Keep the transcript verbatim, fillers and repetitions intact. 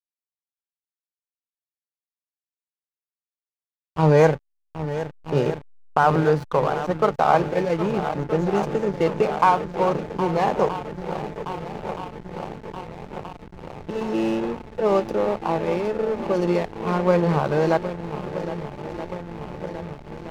A ver, a ver, a ver. Pablo Escobar se cortaba el pelo allí. Tú tendrías que sentirte afortunado. Y otro, a ver, podría. Ah, bueno, hablo de la